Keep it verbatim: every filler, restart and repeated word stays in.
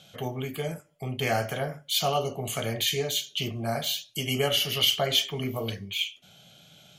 pública, un teatre, sala de conferències, gimnàs i diversos espais polivalents.